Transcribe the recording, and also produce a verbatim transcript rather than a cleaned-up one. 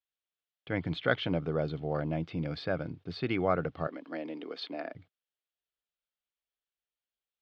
During construction of the reservoir in nineteen oh seven, the city water department ran into a snag.